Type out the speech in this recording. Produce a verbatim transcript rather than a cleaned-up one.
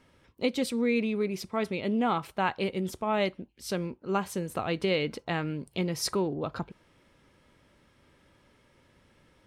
it just really, really surprised me enough that it inspired some lessons that I did um, in a school a couple